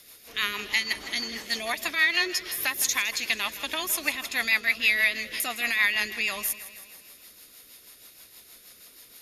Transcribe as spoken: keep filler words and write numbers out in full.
Um, in, in the north of Ireland, that's tragic enough, but also we have to remember here in Southern Ireland we also